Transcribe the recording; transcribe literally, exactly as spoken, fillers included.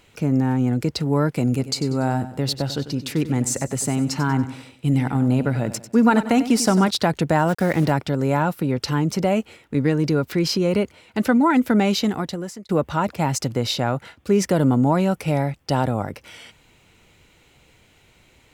can uh, you know, get to work and get to uh, their specialty treatments at the same time in their own neighborhoods. We want to thank you so much, Doctor Balaker and Doctor Liao, for your time today. We really do appreciate it. And for more information or to listen to a podcast of this show, please go to memorial care dot org.